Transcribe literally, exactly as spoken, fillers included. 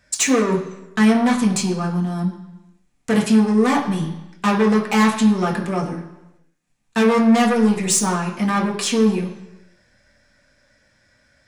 It's true, I am nothing to you, I went on. But if you will let me, I will look after you like a brother. I will never leave your side, and I will cure you.